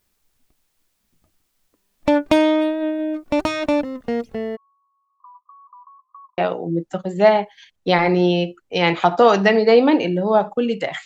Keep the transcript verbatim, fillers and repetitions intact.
ومتخذاه، يعني يعني حاطاه قدامي دايما اللي هو كل تأخير